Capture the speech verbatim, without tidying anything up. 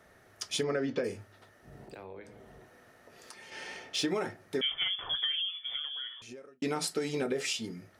Šimone, vítej. Ahoj. Šimone, ty že rodina stojí nade vším.